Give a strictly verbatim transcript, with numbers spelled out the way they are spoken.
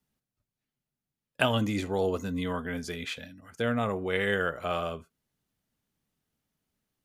L and D's role within the organization, or if they're not aware of